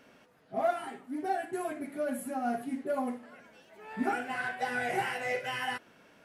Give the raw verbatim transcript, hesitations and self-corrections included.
Alright, you better do it because uh, if you don't, you're not very heavy metal!